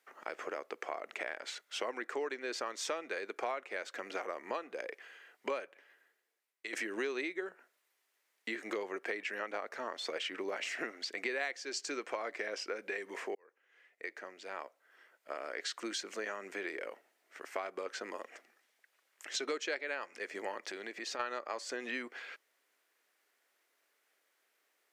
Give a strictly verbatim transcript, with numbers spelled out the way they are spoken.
I put out the podcast. So I'm recording this on Sunday. The podcast comes out on Monday. But if you're real eager, you can go over to patreon.com slash utilize shrooms and get access to the podcast a day before it comes out, uh, exclusively on video for five bucks a month. So go check it out if you want to. And if you sign up, I'll send you